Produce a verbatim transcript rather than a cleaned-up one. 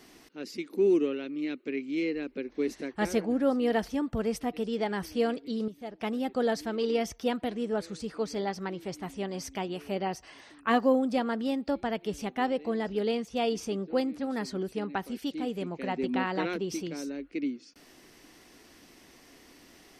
Aseguro mi oración por esta querida nación y mi cercanía con las familias que han perdido a sus hijos en las manifestaciones callejeras. Hago un llamamiento para que se acabe con la violencia y se encuentre una solución pacífica y democrática a la crisis.